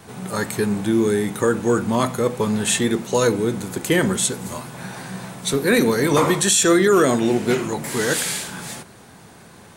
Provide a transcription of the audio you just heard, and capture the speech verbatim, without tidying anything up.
I can do a cardboard mock-up on the sheet of plywood that the camera's sitting on. So anyway, let me just show you around a little bit real quick.